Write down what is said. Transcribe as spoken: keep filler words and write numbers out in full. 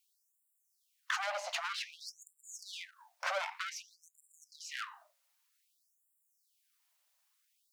Create a situation. Quit busy.